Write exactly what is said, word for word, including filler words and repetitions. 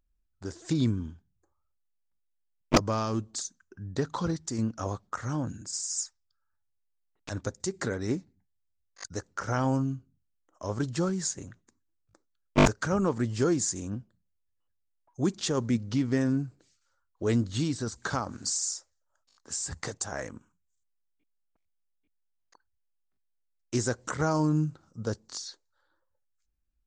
the theme about decorating our crowns, and particularly the crown of rejoicing. The crown of rejoicing, which shall be given when Jesus comes the second time, is a crown that